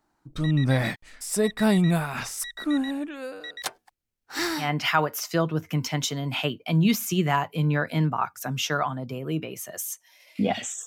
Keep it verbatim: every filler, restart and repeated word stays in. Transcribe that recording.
分で世界が救える and how it's filled with contention and hate. And you see that in your inbox, I'm sure, on a daily basis. Yes.